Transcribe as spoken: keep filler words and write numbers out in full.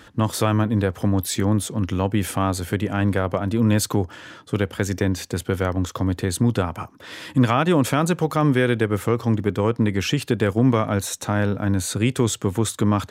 Noch sei man in der Promotions- und Lobbyphase für die Eingabe an die UNESCO, so der Präsident des Bewerbungskomitees Mudaba. In Radio- und Fernsehprogrammen werde der Bevölkerung die bedeutende Geschichte der Rumba als Teil eines Ritus bewusst gemacht.